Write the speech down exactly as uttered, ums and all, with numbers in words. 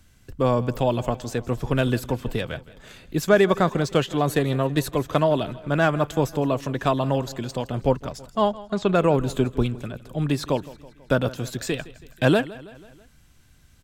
behöva betala för att få se professionell discgolf på tv. I Sverige var kanske den största lanseringen av discgolfkanalen, men även att två stollar från det kalla norr skulle starta en podcast. Ja, en sån där radiostudio på internet om discgolf. Bäddat för succé. Eller?